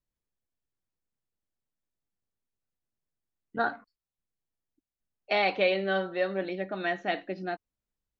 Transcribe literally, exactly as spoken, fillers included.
Não, é, que aí em novembro ali já começa a época de Natal.